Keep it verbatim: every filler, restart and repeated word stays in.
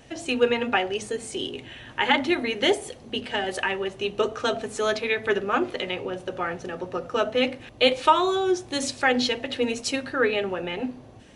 See Women by Lisa C. I had to read this because I was the book club facilitator for the month and it was the Barnes and Noble book club pick. It follows this friendship between these two Korean women.